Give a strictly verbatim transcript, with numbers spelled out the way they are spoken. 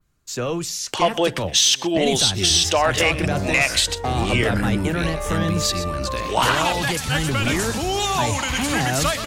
So skeptical. Public schools starting next uh, year. About my internet friends. N B C Wednesday. Wow. They all get kind of weird. I have